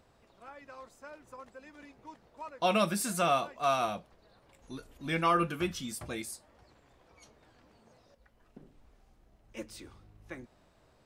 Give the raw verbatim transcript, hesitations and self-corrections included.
Oh no, this is uh uh Leonardo da Vinci's place. Ezio, thank